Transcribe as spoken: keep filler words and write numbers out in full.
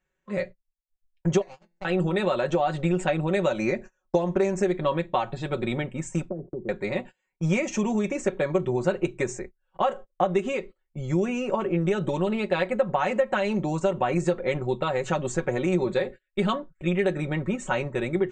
है जो साइन होने वाला है, जो आज डील साइन होने वाली है, कॉम्प्रिहेंसिव इकोनॉमिक पार्टनरशिप एग्रीमेंट की, सीपा इसको कहते हैं, ये शुरू हुई थी सितंबर दो हज़ार इक्कीस से। और अब देखिए यूएई और इंडिया दोनों ने ये कहा कि बाय द टाइम दो हज़ार बाईस जब एंड होता है, शायद उससे पहले ही हो जाए, कि हम फ्री ट्रेड एग्रीमेंट भी साइन करेंगे